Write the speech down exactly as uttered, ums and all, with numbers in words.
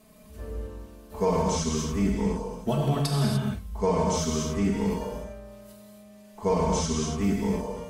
Consultivo. One more time. Consultivo. Consultivo.